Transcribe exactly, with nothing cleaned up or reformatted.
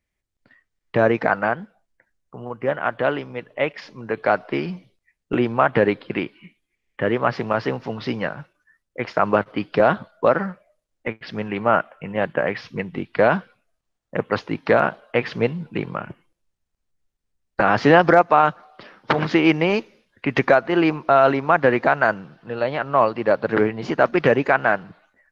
dari kanan, kemudian ada limit X mendekati lima dari kiri, dari masing-masing fungsinya. X tambah tiga per X min lima. Ini ada X min tiga, eh, plus tiga, X min lima. Nah, hasilnya berapa? Fungsi ini didekati lima dari kanan. Nilainya nol, tidak terdefinisi, tapi dari kanan.